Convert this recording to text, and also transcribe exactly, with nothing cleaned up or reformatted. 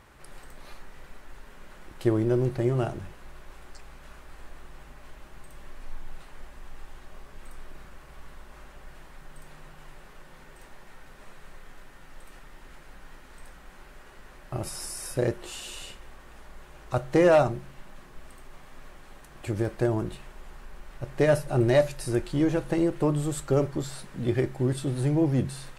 Que eu ainda não tenho nada. A sete. Até a... Deixa eu ver até onde. Até a, a Nefts aqui eu já tenho todos os campos de recursos desenvolvidos.